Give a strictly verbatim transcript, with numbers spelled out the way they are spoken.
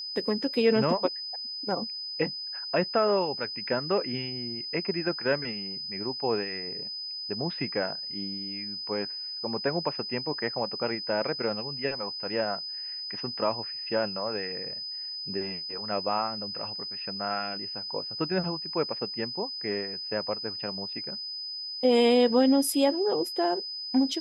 Te cuento que yo no toco ¿No? nada. No. He, he estado practicando y he querido crear mi, mi grupo de, de música y pues como tengo un pasatiempo que es como tocar guitarra, pero en algún día me gustaría que sea un trabajo oficial, ¿no? De, de una banda, un trabajo profesional y esas cosas. ¿Tú tienes algún tipo de pasatiempo que sea aparte de escuchar música? Eh, bueno, sí, a mí me gusta mucho